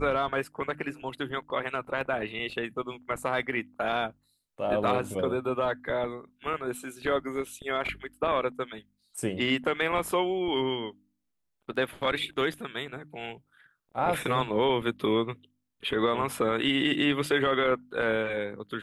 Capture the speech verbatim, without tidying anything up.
zerar, mas quando aqueles monstros vinham correndo atrás da gente, aí todo mundo começava a gritar, Tá tentava louco, se esconder velho. dentro da casa. Mano, esses jogos assim eu acho muito da hora também. Sim. E também lançou o, o The Forest dois também, né? Com um Ah, final sim. novo e tudo. Chegou a Sim. lançar. E, e você joga é, outros